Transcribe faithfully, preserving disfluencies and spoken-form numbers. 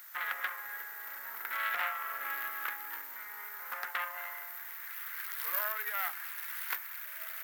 Gloria.